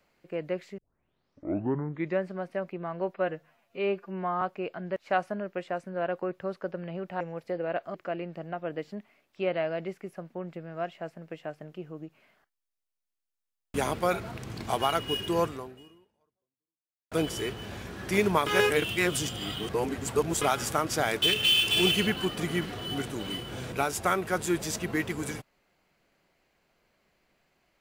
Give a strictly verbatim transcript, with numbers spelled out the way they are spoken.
के अध्यक्ष उनकी जन समस्याओं की मांगों पर एक माह के अंदर शासन और प्रशासन द्वारा कोई ठोस कदम नहीं उठाए मोर्चे द्वारा अल्पकालीन धरना प्रदर्शन किया जाएगा, जिसकी संपूर्ण जिम्मेवार शासन प्रशासन की होगी। यहाँ पर आवारा कुत्तों और लंगूरों से तीन मामले कुछ राजस्थान से आए थे, उनकी भी पुत्री की मृत्यु हुई। राजस्थान का जो जिसकी बेटी गुजरी